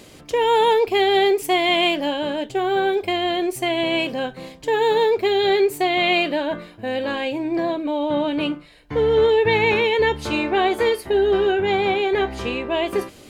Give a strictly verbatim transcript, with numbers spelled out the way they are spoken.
Drunken sailor, drunken sailor, drunken sailor, early in the morning, hooray, and up she rises, hooray, and up she rises.